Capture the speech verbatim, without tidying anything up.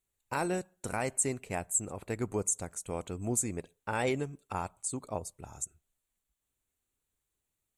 Alle dreizehn Kerzen auf der Geburtstagstorte muss sie mit einem Atemzug ausblasen.